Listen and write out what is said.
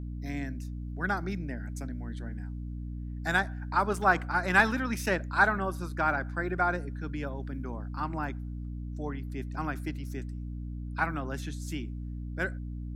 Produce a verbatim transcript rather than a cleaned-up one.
And we're not meeting there on Sunday mornings right now. And I, I was like, I, and I literally said, I don't know if this is God. I prayed about it. It could be an open door. I'm like forty, fifty. I'm like fifty, fifty. I don't know. Let's just see. Better.